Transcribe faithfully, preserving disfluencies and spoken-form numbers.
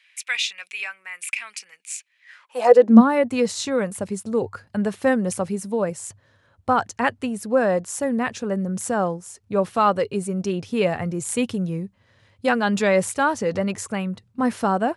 expression of the young man's countenance. He had admired the assurance of his look and the firmness of his voice, but at these words, so natural in themselves, "Your father is indeed here and is seeking you," young Andrea started and exclaimed, "My father?"